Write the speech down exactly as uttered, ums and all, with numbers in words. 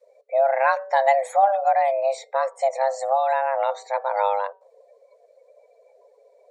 più rotta del folgore gli spazi trasvola la nostra parola.